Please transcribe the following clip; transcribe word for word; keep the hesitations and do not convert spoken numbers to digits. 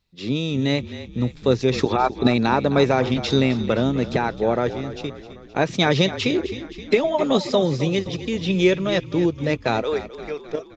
Gin, né? Não fazia churrasco nem nada, mas a gente lembrando que agora a gente, assim, a gente tem uma noçãozinha de que dinheiro não é tudo, né, cara? Oi, porque o tanto